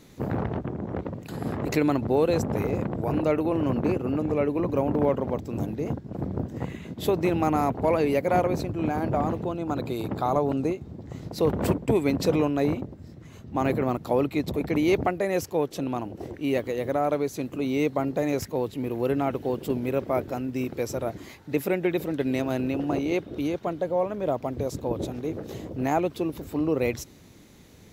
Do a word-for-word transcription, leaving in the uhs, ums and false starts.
ఇక్కడ మనం బోర్ వేస్తే వంద అడుగుల నుండి రెండు వందల అడుగులు గ్రౌండ్ వాటర్ పడుతుందండి. సో దీని మన పొలం ఎకరా అరవై సెంట్లు ల్యాండ్ ఆనుకొని మనకి కాలువ ఉంది. సో చుట్టూ వెంచర్లు ఉన్నాయి. మనం ఇక్కడ మన కౌలుకి ఇచ్చుకో ఇక్కడ ఏ పంట అయినా వేసుకోవచ్చు అండి. మనం ఈ ఎకరా అరవై సెంట్లు ఏ పంట అయినా వేసుకోవచ్చు. మీరు వరి నాటుకోవచ్చు, మిరప, కంది, పెసర, డిఫరెంట్ డిఫరెంట్ నిమ్మ నిమ్మ ఏ ఏ పంట కావాలన్నా మీరు ఆ పంట వేసుకోవచ్చు అండి. నేల చులుపు ఫుల్ రైట్స్